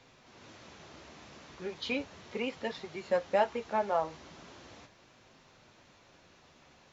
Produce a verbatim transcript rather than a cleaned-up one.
Включи триста шестьдесят пятый канал.